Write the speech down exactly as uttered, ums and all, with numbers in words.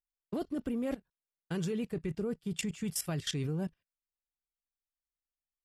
Вот, например, Анжелика Петрокки чуть-чуть сфальшивила,